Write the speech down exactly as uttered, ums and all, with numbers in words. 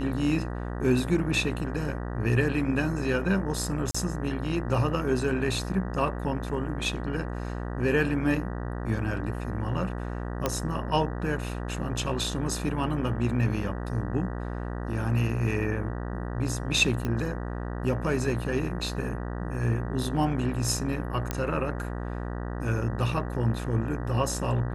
bilgiyi özgür bir şekilde verelimden ziyade o sınırsız bilgiyi daha da özelleştirip daha kontrollü bir şekilde verelime yöneldi firmalar. Aslında Outlier şu an çalıştığımız firmanın da bir nevi yaptığı bu. Yani e, biz bir şekilde yapay zekayı işte e, uzman bilgisini aktararak e, daha kontrollü, daha sağlıklı